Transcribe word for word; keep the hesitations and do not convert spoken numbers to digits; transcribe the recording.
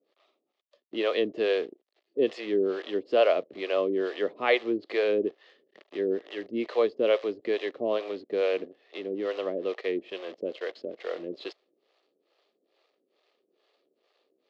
you know, into into your your setup. You know, your your hide was good, your your decoy setup was good, your calling was good. You know, you're in the right location, et cetera, et cetera. And it's just